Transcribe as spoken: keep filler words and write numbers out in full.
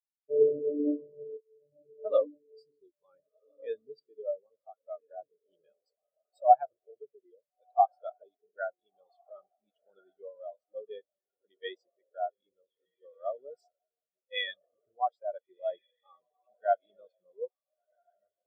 Hello, this is Luke Line, and in this video I want to talk about grabbing emails. So I have an older video that talks about how you can grab emails from each one of the U R Ls loaded. Pretty basic to grab emails from the U R L list, and you can watch that if you like. Um, you can grab emails from a local,